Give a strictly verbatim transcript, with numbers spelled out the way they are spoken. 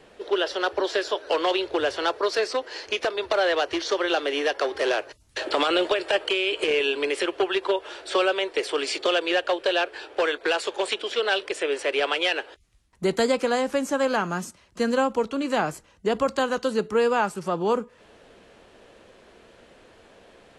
Vinculación a proceso o no vinculación a proceso, y también para debatir sobre la medida cautelar. Tomando en cuenta que el Ministerio Público solamente solicitó la medida cautelar por el plazo constitucional que se vencería mañana. Detalla que la defensa de Lamas tendrá oportunidad de aportar datos de prueba a su favor